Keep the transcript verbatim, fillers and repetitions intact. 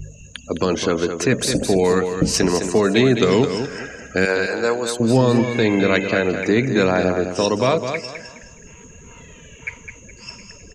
a bunch of tips for Cinema four D though, uh, and that was one thing that I kind of dig that I haven't thought about.